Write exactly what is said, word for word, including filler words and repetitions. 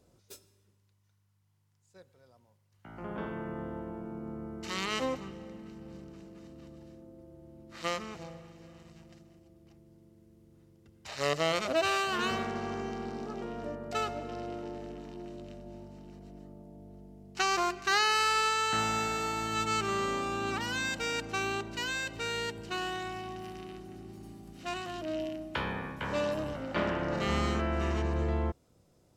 Sempre l'amore.